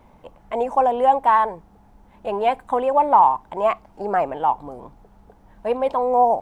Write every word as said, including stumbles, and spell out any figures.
อันนี้คนละเรื่องกันอย่างเงี้ยเขาเรียกว่าหลอกอันเนี้ยอีใหม่มันหลอกมึงเฮ้ยไม่ต้องโง่